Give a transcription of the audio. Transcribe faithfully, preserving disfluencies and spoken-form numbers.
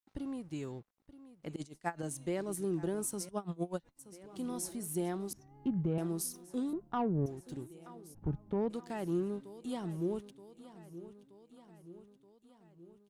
me deu. É dedicada às belas lembranças do amor que nós fizemos e demos um ao outro, por todo o carinho e amor